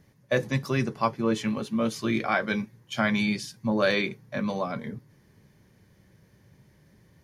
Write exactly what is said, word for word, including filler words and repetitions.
Ethnically, the population was mostly Iban, Chinese, Malay, and Melanau.